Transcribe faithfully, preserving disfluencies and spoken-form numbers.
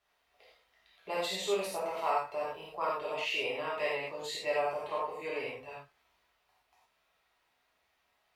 La censura è stata fatta in quanto la scena venne considerata troppo violenta.